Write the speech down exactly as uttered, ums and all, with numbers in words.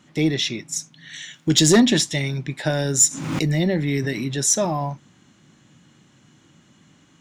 data sheets, which is interesting because in the interview that you just saw,